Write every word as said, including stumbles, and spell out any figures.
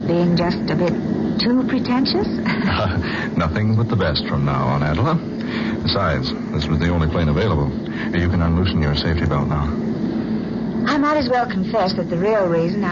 Being just a bit too pretentious? uh, nothing but the best from now on, Adela. Besides, this was the only plane available. You can unloosen your safety belt now. I might as well confess that the real reason I